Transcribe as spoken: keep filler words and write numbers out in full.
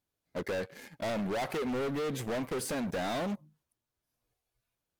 Okay. Um, Rocket Mortgage, one percent down.